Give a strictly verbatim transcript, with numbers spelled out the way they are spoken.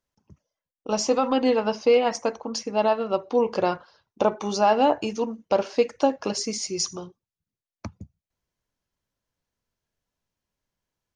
La seva manera de fer ha estat considerada de pulcre, reposada i d'un perfecte classicisme.